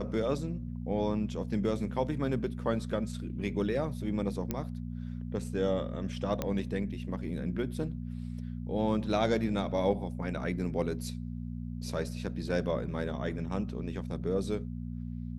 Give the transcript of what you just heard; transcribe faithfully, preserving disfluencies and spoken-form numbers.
Börsen und auf den Börsen kaufe ich meine Bitcoins ganz regulär, so wie man das auch macht, dass der ähm, Staat auch nicht denkt, ich mache irgendeinen Blödsinn, und lagere die dann aber auch auf meine eigenen Wallets. Das heißt, ich habe die selber in meiner eigenen Hand und nicht auf einer Börse.